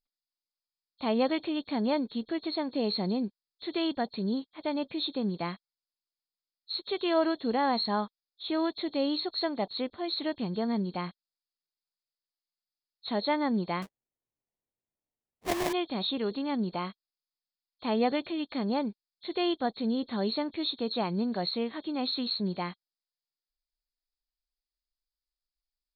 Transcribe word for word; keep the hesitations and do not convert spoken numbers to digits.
달력을 클릭하면 디폴트 상태에서는 투데이 버튼이 하단에 표시됩니다. 스튜디오로 돌아와서 쇼 투데이 속성 값을 펄스로 변경합니다. 저장합니다. 화면을 다시 로딩합니다. 달력을 클릭하면 투데이 버튼이 더 이상 표시되지 않는 것을 확인할 수 있습니다.